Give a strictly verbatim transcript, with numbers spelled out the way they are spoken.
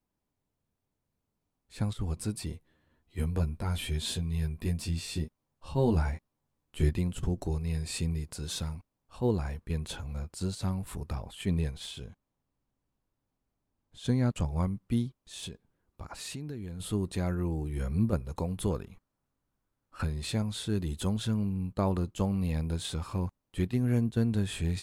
像是我自己，原本大学是念电机系，后来决定出国念心理咨商，后来变成了咨商辅导训练师。生涯转弯 B 是把新的元素加入原本的工作里，很像是李宗盛到了中年的时候，决定认真的学